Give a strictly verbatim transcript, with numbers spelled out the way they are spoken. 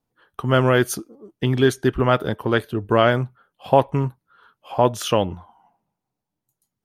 commemorates English diplomat and collector Brian Houghton Hodgson.